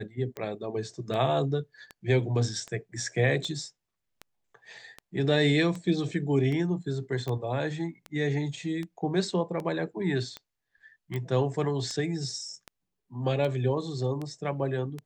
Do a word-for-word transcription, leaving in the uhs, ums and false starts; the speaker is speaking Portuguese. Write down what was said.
para dar uma estudada, ver algumas sketches. E daí eu fiz o figurino, fiz o personagem e a gente começou a trabalhar com isso. Então foram seis maravilhosos anos trabalhando